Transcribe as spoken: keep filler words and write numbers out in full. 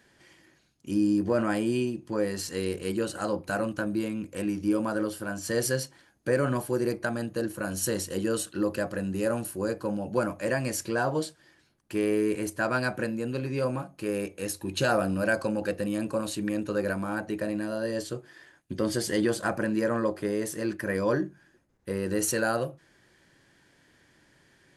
Y bueno, ahí pues eh, ellos adoptaron también el idioma de los franceses, pero no fue directamente el francés. Ellos lo que aprendieron fue como, bueno, eran esclavos que estaban aprendiendo el idioma, que escuchaban, no era como que tenían conocimiento de gramática ni nada de eso. Entonces ellos aprendieron lo que es el creol eh, de ese lado.